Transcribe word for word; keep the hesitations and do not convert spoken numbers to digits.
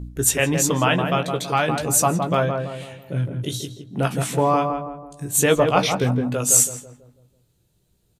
bisher nicht so meine, war total interessant, weil äh, ich nach wie vor sehr überrascht bin, dass